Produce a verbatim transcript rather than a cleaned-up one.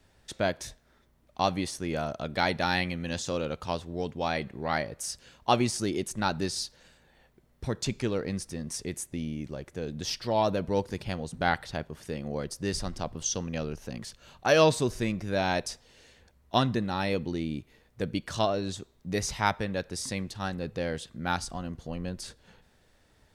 expect, obviously, uh, a guy dying in Minnesota to cause worldwide riots. Obviously, it's not this particular instance. It's the like the the straw that broke the camel's back type of thing, where it's this on top of so many other things. I also think that undeniably that because this happened at the same time that there's mass unemployment,